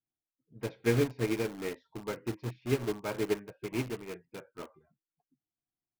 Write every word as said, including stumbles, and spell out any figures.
Després en seguiren més, convertint-se així en un barri ben definit i amb identitat pròpia.